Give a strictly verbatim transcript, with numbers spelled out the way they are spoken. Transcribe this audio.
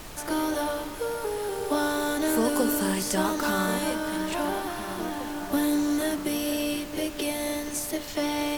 vocal five dot com. When the beat begins to fade.